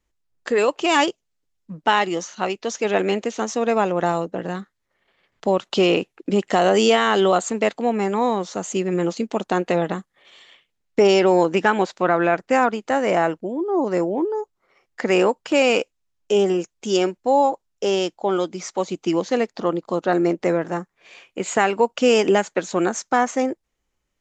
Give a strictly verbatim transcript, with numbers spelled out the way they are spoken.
Creo que hay varios hábitos que realmente están sobrevalorados, ¿verdad? Porque de cada día lo hacen ver como menos así, menos importante, ¿verdad? Pero digamos, por hablarte ahorita de alguno o de uno, creo que el tiempo eh, con los dispositivos electrónicos realmente, ¿verdad? Es algo que las personas pasen